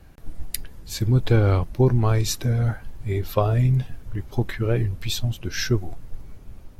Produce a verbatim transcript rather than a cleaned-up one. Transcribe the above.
Ses moteurs Burmeister et Vine lui procuraient une puissance de chevaux.